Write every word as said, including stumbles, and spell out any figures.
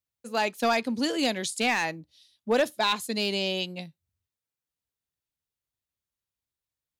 Like, so I completely understand. What a fascinating